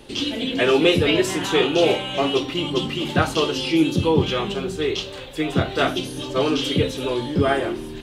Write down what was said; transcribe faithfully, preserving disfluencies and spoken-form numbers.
and it'll make them listen to it more on repeat, repeat. That's how the streams go, do you know what I'm trying to say? Things like that. So I want them to get to know who I am.